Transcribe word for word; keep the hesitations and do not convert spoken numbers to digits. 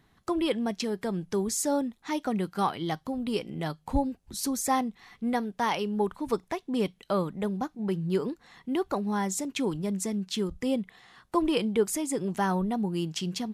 Cung điện Mặt trời Cẩm Tú Sơn hay còn được gọi là cung điện Khum Susan nằm tại một khu vực tách biệt ở Đông Bắc Bình Nhưỡng, nước Cộng hòa Dân chủ Nhân dân Triều Tiên. Cung điện được xây dựng vào năm một nghìn chín trăm